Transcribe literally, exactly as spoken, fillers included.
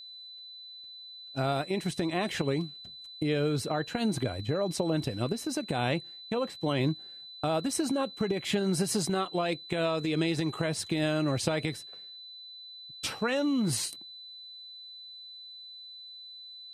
Uh, interesting, actually, is our trends guy, Gerald Celente. Now, this is a guy, he'll explain, uh, this is not predictions, this is not like uh, the amazing Kreskin or psychics. Trends